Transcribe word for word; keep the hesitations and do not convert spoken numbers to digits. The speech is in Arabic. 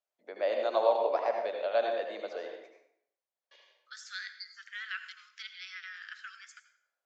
بما ان انا برضه بحب الاغاني القديمه زيك.